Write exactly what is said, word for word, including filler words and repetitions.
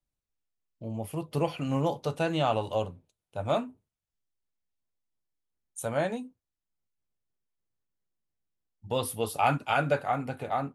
والمفروض تروح لنقطة تانية على الأرض. تمام. سامعني؟ بص بص، عند عندك عندك عند